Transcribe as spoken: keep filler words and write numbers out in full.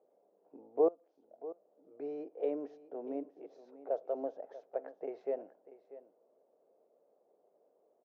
Burt's Bee aims to meet its customers' expectations.